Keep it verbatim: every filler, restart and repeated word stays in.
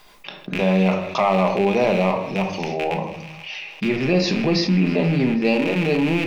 La yeqqar ɣurar d aqbur. Yebda seg wasmi i llan yimdanen,